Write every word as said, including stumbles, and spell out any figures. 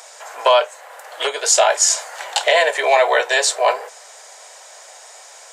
but look at the size. And if you want to wear this one,